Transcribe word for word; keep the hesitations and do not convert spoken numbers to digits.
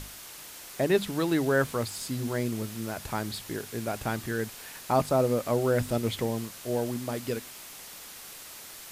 And it's really rare for us to see rain within that time spirit in that time period, outside of a, a rare thunderstorm, or we might get a